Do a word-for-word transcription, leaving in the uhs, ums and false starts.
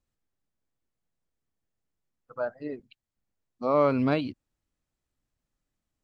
تبقى ايه؟ اه، الميت.